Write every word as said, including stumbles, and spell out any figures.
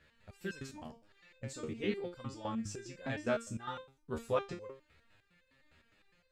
a physics model. And so behavioral comes along and says, you guys, that's not reflective of